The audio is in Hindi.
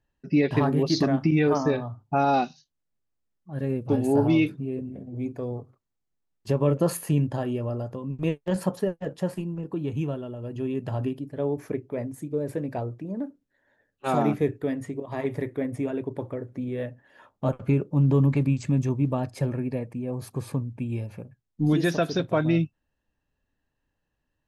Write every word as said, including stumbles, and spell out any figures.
है, फिर धागे वो की तरह। सुनती है उसे। हाँ। हाँ। अरे तो भाई वो भी साहब, एक। ये मूवी तो जबरदस्त सीन था ये वाला। तो मेरा सबसे अच्छा सीन मेरे को यही वाला लगा, जो ये धागे की तरह वो फ्रिक्वेंसी को ऐसे निकालती है ना, सारी हाँ। फ्रिक्वेंसी को, हाई फ्रिक्वेंसी वाले को पकड़ती है, और फिर उन दोनों के बीच में जो भी बात चल रही रहती है उसको सुनती है फिर। ये मुझे सबसे सबसे खतरनाक। फनी